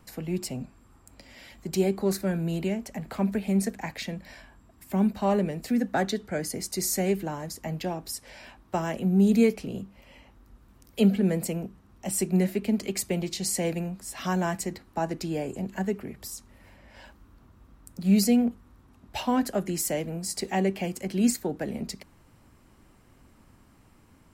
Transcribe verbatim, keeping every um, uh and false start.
for looting. The D A calls for immediate and comprehensive action from Parliament through the budget process to save lives and jobs by immediately implementing a significant expenditure savings highlighted by the D A and other groups. Using part of these savings to allocate at least four billion dollars to